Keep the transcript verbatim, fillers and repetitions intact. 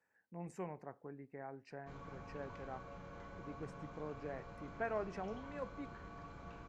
non sono tra quelli che è al centro, eccetera, di questi progetti, però diciamo un mio piccolo